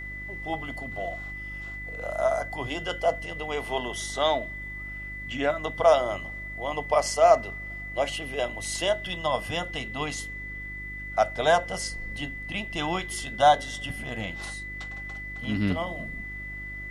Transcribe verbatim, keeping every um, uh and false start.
um público bom. A corrida está tendo uma evolução de ano para ano. O ano passado nós tivemos cento e noventa e dois atletas de trinta e oito cidades diferentes. Então, uhum.